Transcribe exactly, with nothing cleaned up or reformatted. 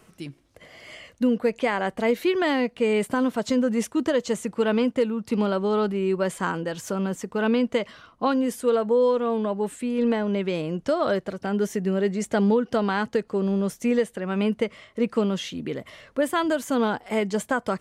Dunque Chiara, tra i film che stanno facendo discutere c'è sicuramente l'ultimo lavoro di Wes Anderson. Sicuramente ogni suo lavoro, un nuovo film è un evento, e trattandosi di un regista molto amato e con uno stile estremamente riconoscibile. Wes Anderson è già stato a